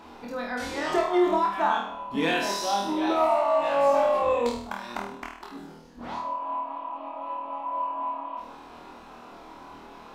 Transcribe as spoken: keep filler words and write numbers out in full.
Okay, wait, are we good? Don't you lock that? Yes. No! Yes.